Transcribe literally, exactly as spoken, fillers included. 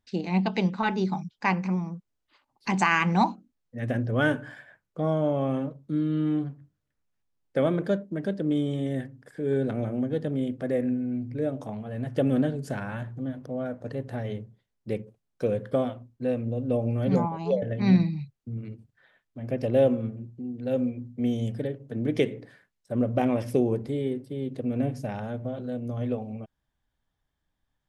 โอเคอันนั้นก็เป็นข้อดีของการทำอาจารย์เนาะอาจารย์แต่ว่าก็อืมแต่ว่ามันก็มันก็จะมีคือหลังๆมันก็จะมีประเด็นเรื่องของอะไรนะจำนวนนักศึกษาใช่ไหมเพราะว่าประเทศไทยเด็กเกิดก็เริ่มลดลงน้อยลงน้อยเรื่อยๆอะไรอืเงี้ยมอืมมันก็จะเริ่มเริ่มมีก็ได้เป็นวิกฤตสำหรับบางหลักสูตรที่ที่จำนวนนักศึกษาก็เริ่มน้อยลง